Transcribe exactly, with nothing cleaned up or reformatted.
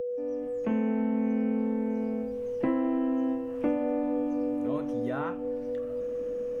Donc il y a